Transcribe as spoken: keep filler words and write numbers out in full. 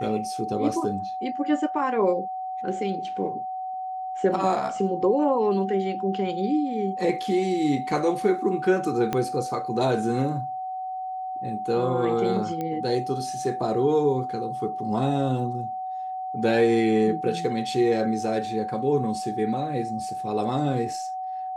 ela desfruta E por, bastante. e por que você parou? Assim, tipo, você se Ah, mudou, não tem gente com quem ir? é que cada um foi para um canto depois com as faculdades, né? Ah, Então, eh, entendi. daí tudo se separou, cada um foi para um lado. Daí Entendi. praticamente a amizade acabou, não se vê mais, não se fala mais.